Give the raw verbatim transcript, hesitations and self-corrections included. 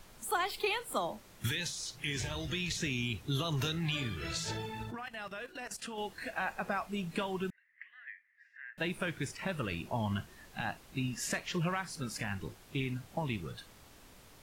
slash cancel. This is L B C London News. Right now, though, let's talk uh, about the Golden Globes. They focused heavily on uh, the sexual harassment scandal in Hollywood.